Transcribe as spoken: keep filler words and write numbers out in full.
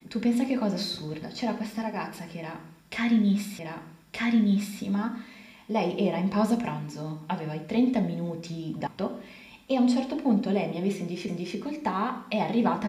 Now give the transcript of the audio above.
Tu pensa che cosa assurda, c'era questa ragazza che era carinissima, era carinissima, lei era in pausa pranzo, aveva i trenta minuti dato e a un certo punto lei mi ha visto in difficoltà, è arrivata